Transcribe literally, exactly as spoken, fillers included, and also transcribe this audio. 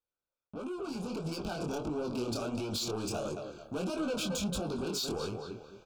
What do you think of the impact of open world games on game storytelling? Red Dead Redemption two told a great story,